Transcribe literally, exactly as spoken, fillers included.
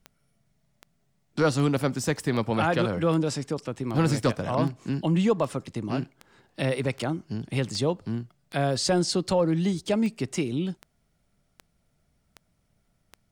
Du har alltså hundrafemtiosex timmar på en vecka, Nej, du, eller hur? Du har hundrasextioåtta timmar hundrasextioåtta, på en vecka. Ja. Mm. Om du jobbar fyrtio timmar mm. eh, i veckan, mm. heltidsjobb. Mm. Eh, sen så tar du lika mycket till